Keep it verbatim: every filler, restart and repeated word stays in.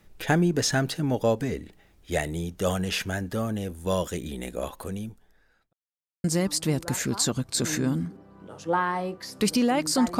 کمی به سمت مقابل، یعنی دانشمندان واقعی نگاه کنیم. Selbstwertgefühl zurückzuführen. Durch die Likes und